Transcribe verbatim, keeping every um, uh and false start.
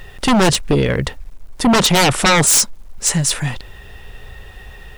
Too much beard. Too much hair, false, says Fred.